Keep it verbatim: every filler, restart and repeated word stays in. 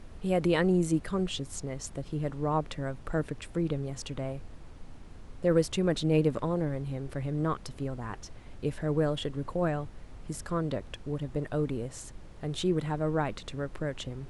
He had the uneasy consciousness that he had robbed her of perfect freedom yesterday. There was too much native honor in him for him not to feel that, if her will should recoil, his conduct would have been odious, and she would have a right to reproach him.